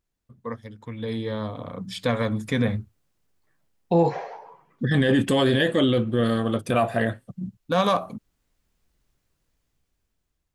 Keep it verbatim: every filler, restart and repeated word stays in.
بروح الكلية، بشتغل كده يعني. اوه. بتروح النادي بتقعد هناك ولا ب... ولا بتلعب حاجة؟ لا لا،